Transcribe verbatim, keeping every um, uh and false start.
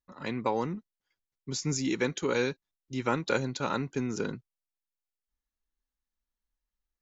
einbauen, müssen Sie eventuell die Wand dahinter anpinseln.